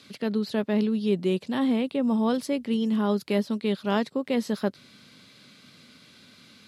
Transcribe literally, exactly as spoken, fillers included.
इसका दूसरा पहलू ये देखना है कि माहौल से ग्रीन हाउस गैसों के अखराज को कैसे खत्म